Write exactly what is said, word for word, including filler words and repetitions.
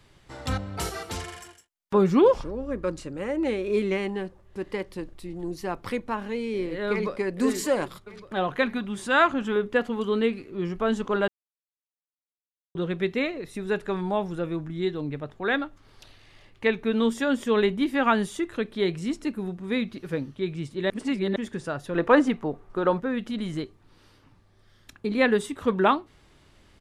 Bonjour. Bonjour et bonne semaine. Et Hélène, peut-être tu nous as préparé euh, quelques euh, douceurs. Alors, quelques douceurs. Je vais peut-être vous donner, je pense qu'on l'a de répéter. Si vous êtes comme moi, vous avez oublié, donc il n'y a pas de problème. Quelques notions sur les différents sucres qui existent et que vous pouvez utiliser. Enfin, qui existent. Il y en a plus que ça, sur les principaux que l'on peut utiliser. Il y a le sucre blanc.